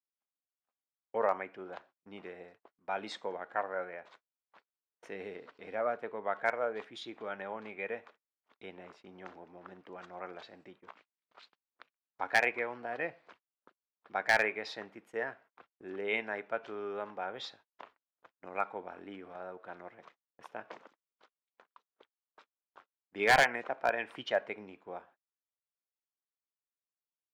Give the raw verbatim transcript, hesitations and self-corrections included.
Hor amaitu da, nire balizko bakardadea. Ze erabateko bakardade fisikoan egonik ere, enaiz inongo momentuan horrela sentitu. Bakarrik egonda ere, bakarrik ez sentitzea, lehen aipatu dudan babesa. Nolako balioa daukan horrek, ezta? Bigarren etaparen fitxa teknikoa.